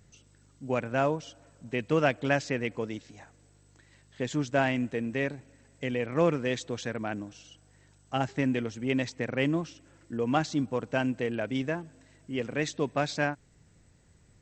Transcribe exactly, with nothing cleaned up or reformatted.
Guardaos de toda clase de codicia. Jesús da a entender el error de estos hermanos. Hacen de los bienes terrenos lo más importante en la vida y el resto pasa